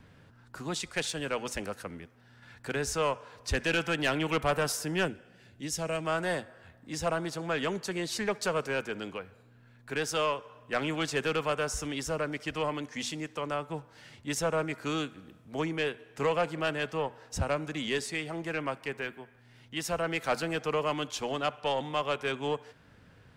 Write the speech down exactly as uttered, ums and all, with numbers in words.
그것이 퀘션이라고 생각합니다. 그래서 제대로 된 양육을 받았으면 이 사람 안에 이 사람이 정말 영적인 실력자가 돼야 되는 거예요. 그래서 양육을 제대로 받았으면 이 사람이 기도하면 귀신이 떠나고, 이 사람이 그 모임에 들어가기만 해도 사람들이 예수의 향기를 맡게 되고, 이 사람이 가정에 들어가면 좋은 아빠 엄마가 되고,